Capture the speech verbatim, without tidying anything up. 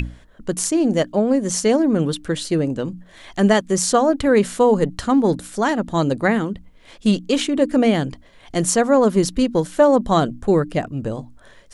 But seeing that only the sailorman was pursuing them, and that this solitary foe had tumbled flat upon the ground, he issued a command, and several of his people fell upon poor Cap'n Bill,